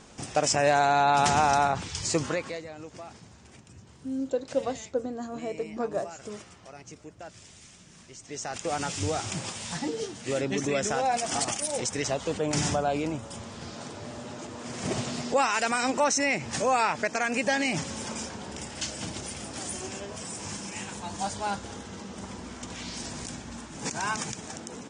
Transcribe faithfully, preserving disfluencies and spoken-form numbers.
Ntar saya subrek ya, jangan lupa. Hmm, tadi kebas peminah wahai tegbaga itu. Orang Ciputat, istri satu anak dua, dua ribu dua puluh satu. Oh, istri satu pengen nambah lagi nih. Wah, ada Mang Engkos nih. Wah, veteran kita nih. Engkos mah. Bang.